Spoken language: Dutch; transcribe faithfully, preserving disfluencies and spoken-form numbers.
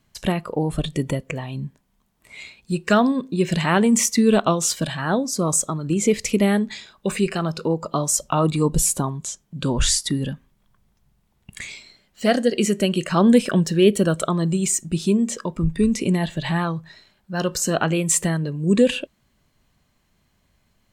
afspraak over de deadline. Je kan je verhaal insturen als verhaal, zoals Annelies heeft gedaan, of je kan het ook als audiobestand doorsturen. Verder is het denk ik handig om te weten dat Annelies begint op een punt in haar verhaal waarop ze alleenstaande moeder